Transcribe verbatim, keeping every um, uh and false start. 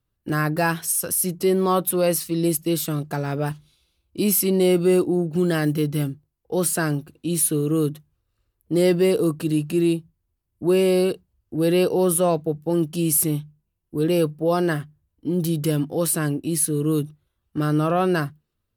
na-aga site North West Filling Station Calabar isi n'ebe ugwu na ndịda Usang Iso Road n'ebe okirikiri wee were ụzọ ọpụpụ nke ise were pụọ na ndịda Usang Iso Road ma nọrọ na